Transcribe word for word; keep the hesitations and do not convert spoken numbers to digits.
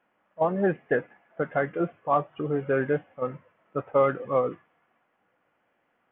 On his death, the titles passed to his eldest son, the third Earl.